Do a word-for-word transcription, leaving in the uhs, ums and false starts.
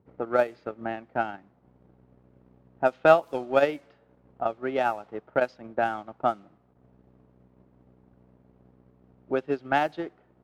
the race of mankind have felt the weight of reality pressing down upon them. With his magic